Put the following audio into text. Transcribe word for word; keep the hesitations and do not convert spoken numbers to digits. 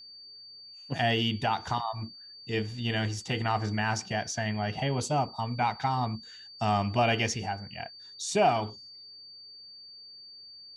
a dot com if, you know, he's taken off his mask yet, saying like, hey, what's up? I'm .com. Um, but I guess he hasn't yet. So